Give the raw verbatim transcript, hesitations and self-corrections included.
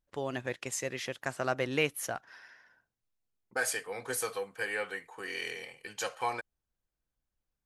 Giappone perché si è ricercata la bellezza. Beh, sì, comunque è stato un periodo in cui il Giappone